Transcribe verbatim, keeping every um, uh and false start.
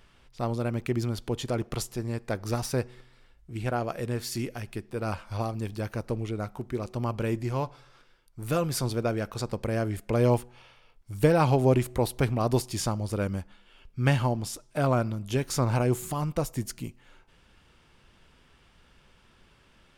Samozrejme, keby sme spočítali prstene, tak zase vyhráva en ef cé, aj keď teda hlavne vďaka tomu, že nakúpila Toma Bradyho. Veľmi som zvedavý, ako sa to prejaví v playoff. Veľa hovorí v prospech mladosti samozrejme. Mahomes, Allen, Jackson hrajú fantasticky.